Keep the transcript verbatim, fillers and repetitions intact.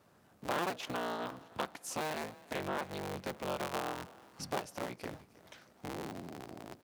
Válečná akce primární multiplayerová z P S tři.